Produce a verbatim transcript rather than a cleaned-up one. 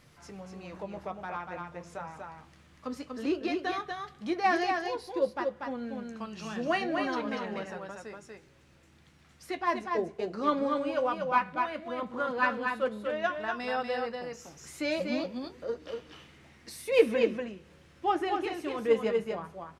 Si mon mieux, comment faire parler avec personne. Comme si li gen tan, gen des réponses que pas qu'on joindre moi ça passer. C'est pas dit oh grand monde ou a battre pour prendre rave saute dehors. La meilleure des réponses. C'est suivre, poser une question deuxième fois.